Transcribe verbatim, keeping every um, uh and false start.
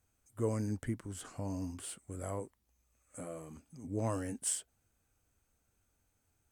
going in people's homes without um, warrants,